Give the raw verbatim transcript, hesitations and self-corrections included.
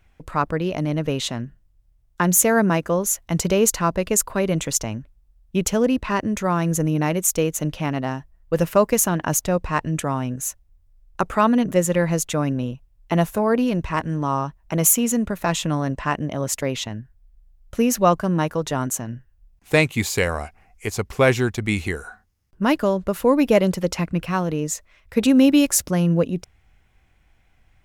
Property and innovation. I'm Sarah Michaels, and today's topic is quite interesting. Utility patent drawings in the United States and Canada, with a focus on U S T O patent drawings. A prominent visitor has joined me, an authority in patent law and a seasoned professional in patent illustration. Please welcome Michael Johnson. Thank you, Sarah. It's a pleasure to be here. Michael, before we get into the technicalities, could you maybe explain what you